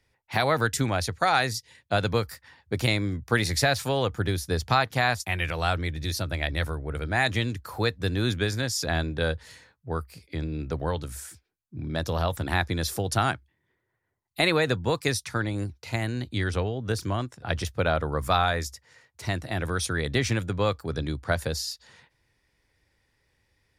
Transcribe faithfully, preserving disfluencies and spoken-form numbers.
However, to my surprise, uh, the book became pretty successful. It produced this podcast, and it allowed me to do something I never would have imagined, quit the news business and uh, work in the world of mental health and happiness full time. Anyway, the book is turning ten years old this month. I just put out a revised tenth anniversary edition of the book with a new preface.